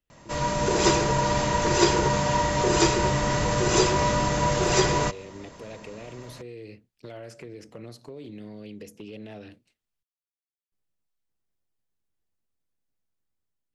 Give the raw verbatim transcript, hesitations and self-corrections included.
Eh, me pueda quedar, no sé, la verdad es que desconozco y no investigué nada.